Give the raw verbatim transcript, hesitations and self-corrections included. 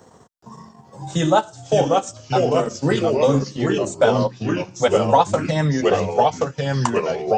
He left Forest after a brief lone period spell with Rotherham United.